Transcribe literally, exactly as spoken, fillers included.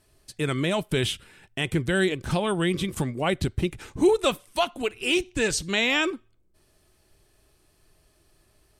in a male fish and can vary in color ranging from white to pink. Who the fuck would eat this, man?